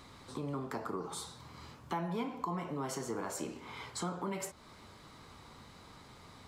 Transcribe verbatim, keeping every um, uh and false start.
y nunca crudos. También come nueces de Brasil. Son un